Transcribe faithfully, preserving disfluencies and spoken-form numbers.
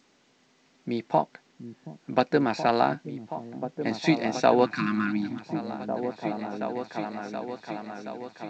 Mee Pok, Butter Masala, and Sweet and Sour Calamari.